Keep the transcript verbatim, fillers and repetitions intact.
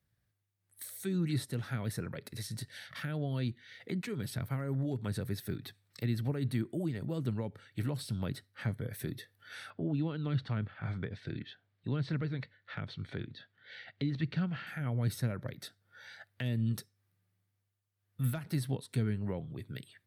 Food is still how I celebrate. This is how I enjoy myself, how I reward myself is food. It is what I do. Oh, you know, well done, Rob. You've lost some weight. Have a bit of food. Oh, you want a nice time? Have a bit of food. You want to celebrate something? Have some food. It has become how I celebrate. And that is what's going wrong with me.